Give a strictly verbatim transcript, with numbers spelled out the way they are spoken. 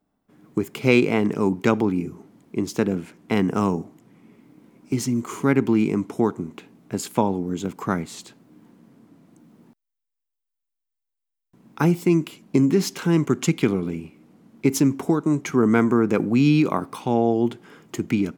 with K N O W instead of N O is incredibly important as followers of Christ. I think in this time particularly, it's important to remember that we are called to be a